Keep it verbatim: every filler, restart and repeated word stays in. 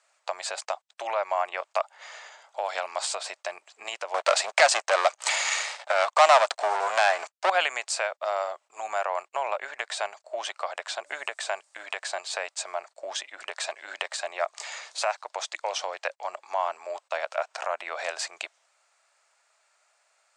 toteuttamisesta tulemaan, jotta ohjelmassa sitten niitä voitaisiin käsitellä. Kanavat kuuluu näin. Puhelimitse numeroon nolla yhdeksän kuusi kahdeksan yhdeksän yhdeksän seitsemän kuusi yhdeksän yhdeksän ja sähköpostiosoite on maanmuuttajat ät radio helsinki